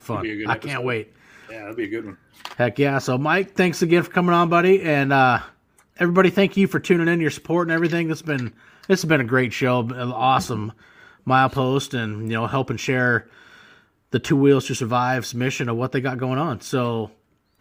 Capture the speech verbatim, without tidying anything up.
Fun. I can't wait. Yeah, that'll be a good one. Heck yeah. So, Mike, thanks again for coming on, buddy. And uh, everybody, thank you for tuning in, your support and everything. This has been, this has been a great show. An awesome milepost and, you know, helping share the Two Wheels to Survive's mission of what they got going on. So,